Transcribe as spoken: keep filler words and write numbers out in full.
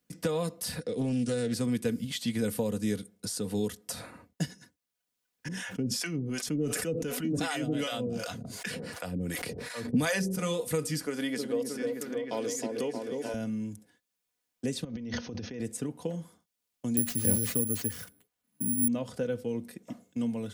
Zitat. Und äh, wieso wir mit dem einsteigen, erfahren ihr sofort. Willst du? Willst du gerade den Flugzeug übergehen? Nein, nein, nein, noch nicht. Okay. Maestro Francisco Rodriguez, wie geht's dir? Alles tipptopp. Ähm, letztes Mal bin ich von der Ferien zurückgekommen und jetzt ist ja. es so, dass ich nach dieser Folge nochmal